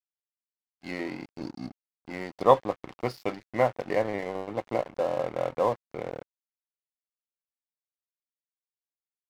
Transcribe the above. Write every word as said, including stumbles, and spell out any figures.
ي ي يضرب لك القصة دي في مقتل يعني، يقول لك لأ ده ده دوّة